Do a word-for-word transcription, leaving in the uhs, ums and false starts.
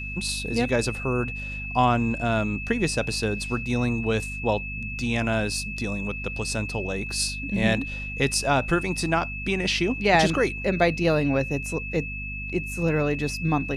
As yep. you guys have heard on um, previous episodes, we're dealing with, well, Deanna is dealing with the placental lakes, mm-hmm. and it's uh, proving to not be an issue, yeah, which is great. And by dealing with, it's it it's literally just monthly